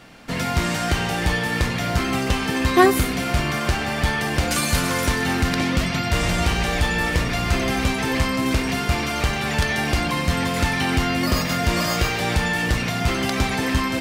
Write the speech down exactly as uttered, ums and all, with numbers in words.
パス。